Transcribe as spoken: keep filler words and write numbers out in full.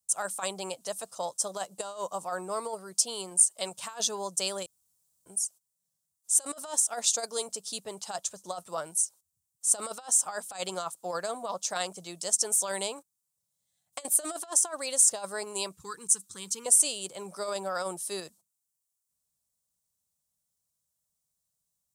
are finding it difficult to let go of our normal routines and casual daily actions. Some of us are struggling to keep in touch with loved ones. Some of us are fighting off boredom while trying to do distance learning. And some of us are rediscovering the importance of planting a seed and growing our own food.